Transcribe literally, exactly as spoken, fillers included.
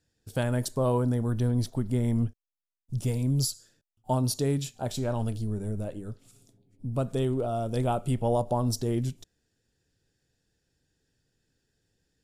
Fan Expo and they were doing Squid Game games on stage. Actually, I don't think you were there that year, but they uh, they got people up on stage